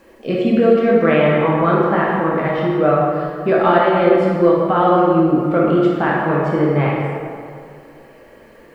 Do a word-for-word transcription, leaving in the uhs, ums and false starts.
If you build your brand on one platform as you grow, your audience will follow you from each platform to the next.